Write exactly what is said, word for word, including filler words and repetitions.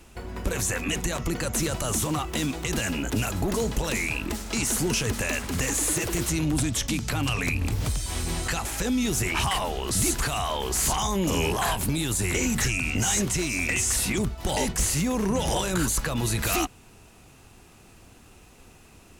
Превземете апликацијата Зона М еден на Google Play и слушајте десетици музички канали. Cafe Music, House, Deep House, Funk, Love Music, eighties, nineties, X U Pop, X U Rock, поемска музика.